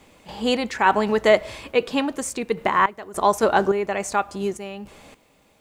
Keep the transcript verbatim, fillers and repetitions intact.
Hated traveling with it. It came with the stupid bag that was also ugly that I stopped using.